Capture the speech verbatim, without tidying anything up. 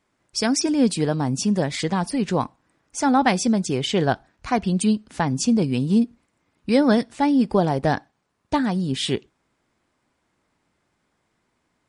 详细列举了满清的十大罪状，向老百姓们解释了太平军反清的原因。原文翻译过来的大意是：